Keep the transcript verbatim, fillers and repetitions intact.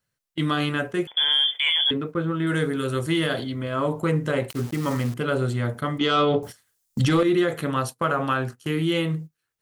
Imagínate que leyendo pues un libro de filosofía y me he dado cuenta de que últimamente la sociedad ha cambiado, yo diría que más para mal que bien,